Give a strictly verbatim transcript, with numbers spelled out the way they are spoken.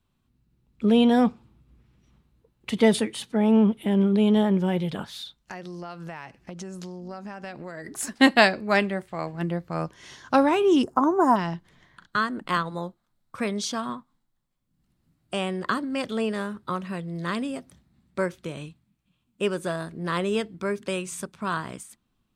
Lena to Desert Spring, and Lena invited us. I love that. I just love how that works. Wonderful, wonderful. All righty, Alma. I'm Alma Crenshaw, and I met Lena on her ninetieth birthday. It was a ninetieth birthday surprise.